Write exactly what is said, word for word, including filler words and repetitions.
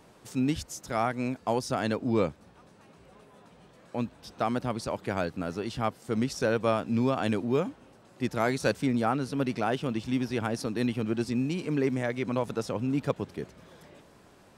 nichts tragen außer einer Uhr. Und damit habe ich es auch gehalten. Also ich habe für mich selber nur eine Uhr. Die trage ich seit vielen Jahren, das ist immer die gleiche und ich liebe sie heiß und innig und würde sie nie im Leben hergeben und hoffe, dass sie auch nie kaputt geht.